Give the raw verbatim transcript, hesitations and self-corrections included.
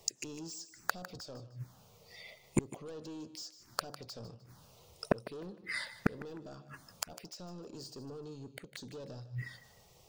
is capital. Your credit capital. Okay? Remember, capital is the money you put together